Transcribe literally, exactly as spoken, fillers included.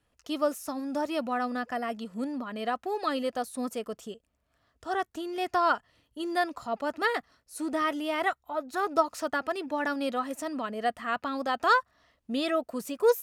केवल सौन्दर्य बढाउनका लागि हुन् भनेर पो मैले त सोचेको थिएँ। तर तिनले त इन्धन खपतमा सुधार ल्याएर अझ दक्षता पनि बढाउने रहेछन् भनेर थाहा पाउँदा त मेरो खुसीको